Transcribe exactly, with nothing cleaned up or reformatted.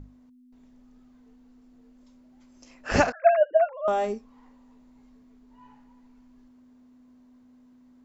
Ха-ха, давай.